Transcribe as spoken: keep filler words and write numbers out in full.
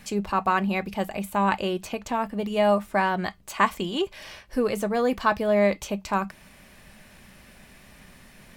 to pop on here because I saw a TikTok video from Teffy, who is a really popular TikTok